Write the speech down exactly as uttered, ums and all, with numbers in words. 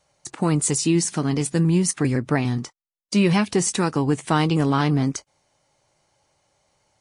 points is useful and is the muse for your brand? Do you have to struggle with finding alignment?